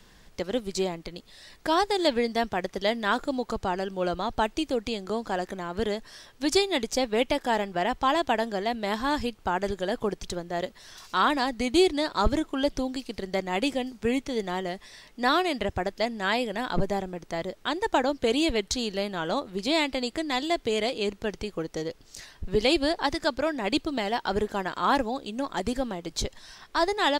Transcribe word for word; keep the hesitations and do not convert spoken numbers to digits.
அவர் விஜய் ஆண்டனி. காதல்ல விழுந்தான் படத்துல நாக்குமுக்க பாடல் மூலமா பட்டி தொட்டி எங்கும் கலக்குன அவரு விஜய் நடிச்ச வேட்டைக்காரன் வர பல படங்கள்ல மெகா ஹிட் பாடல்களை கொடுத்துட்டு வந்தாரு. ஆனா திடீர்னு அவருக்குள்ள தூங்கிக்கிட்டு இருந்த நடிகன் விழித்ததுனால நான் என்ற படத்துல நாயகனா அவதாரம் எடுத்தாரு. அந்த படம் பெரிய வெற்றி இல்லைனாலும் விஜய் ஆண்டனிக்கு நல்ல பேரை ஏற்படுத்தி கொடுத்தது. விளைவு அதுக்கப்புறம் நடிப்பு மேல அவருக்கான ஆர்வம் இன்னும் அதிகமாயிடுச்சு. அதனால